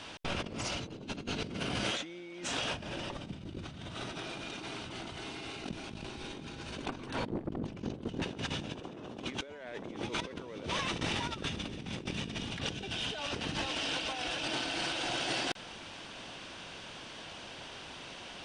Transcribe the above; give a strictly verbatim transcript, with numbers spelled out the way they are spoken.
Jeez. You better add, you go quicker with it.